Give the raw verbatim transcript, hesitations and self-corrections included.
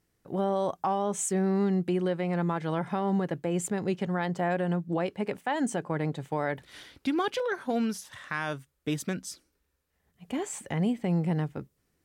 We'll all soon be living in a modular home with a basement we can rent out and a white picket fence, according to Ford. Do modular homes have basements? I guess anything can have a